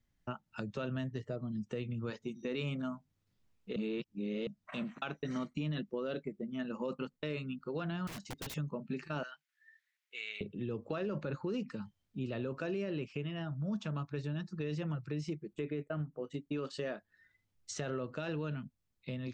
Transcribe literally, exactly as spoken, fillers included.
Actualmente está con el técnico este interino, eh, que en parte no tiene el poder que tenían los otros técnicos. Bueno, es una situación complicada, eh, lo cual lo perjudica. Y la localidad le genera mucha más presión. Esto que decíamos al principio, che, que tan positivo sea ser local. Bueno, en el